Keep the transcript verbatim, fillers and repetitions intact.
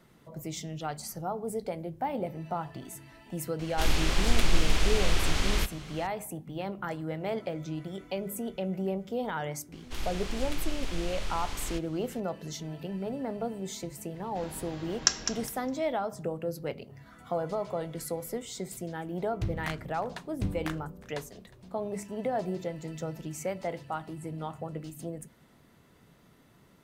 Opposition in Rajya Sabha was attended by eleven parties. These were the R J D, D M K, N C P, C P I, C P M, I U M L, L J D, N C, M D M K and R S P. While the T M C and E A A P stayed away from the opposition meeting, many members of Shiv Sena also away due to Sanjay Raut's daughter's wedding. However, according to sources, Shiv Sena leader Binayak Raut was very much present. Congress leader Adhir Ranjan Chaudhary said that if parties did not want to be seen as